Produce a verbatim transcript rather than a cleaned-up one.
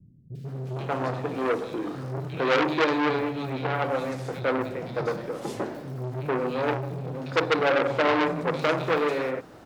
Afirmativamente, que la última indicada en empezar esta instalación. Pero no, nunca te la restaba la importancia de